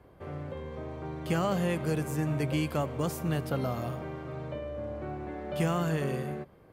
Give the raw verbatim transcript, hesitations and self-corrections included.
क्या है गर जिंदगी का बस न चला, क्या है